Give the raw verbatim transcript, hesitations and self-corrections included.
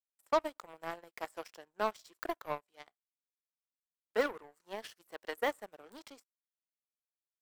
Państwowej Komunalnej Kasy Oszczędności w Krakowie. Był również wiceprezesem Rolniczej